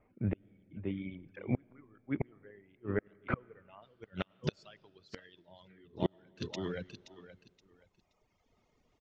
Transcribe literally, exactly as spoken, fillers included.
the the we, we were we were very, we were very COVID or not, COVID or not, the cycle was very long. We were we were at the we were at the